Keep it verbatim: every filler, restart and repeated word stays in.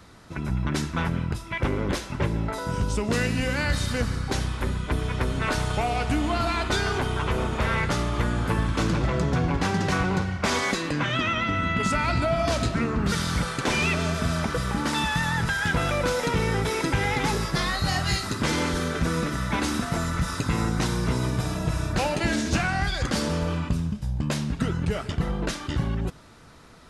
So when you ask me, oh, I do what I do, cause I love the blues. I love it. On this journey, good God.